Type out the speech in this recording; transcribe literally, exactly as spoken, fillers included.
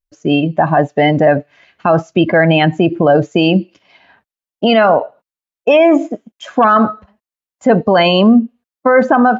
Pelosi, the husband of House Speaker Nancy Pelosi. You know, is Trump to blame for some of